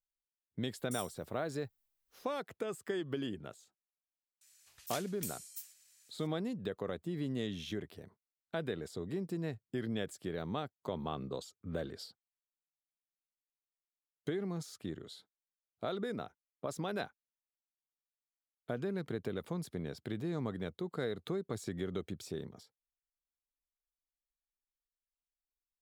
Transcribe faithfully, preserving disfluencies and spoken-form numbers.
Mėgstamiausia frazė – faktas kaip blynas. Albina. Sumani dekoratyvinė žiurkė. Adelės augintinė ir neatskiriama komandos dalis. Pirmas skyrius. Albina, pas mane. Adelė prie telefonspinės pridėjo magnetuką ir tuoj pasigirdo pypsėjimas.